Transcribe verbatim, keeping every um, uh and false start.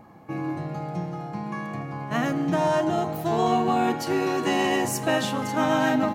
And I look forward to this special time of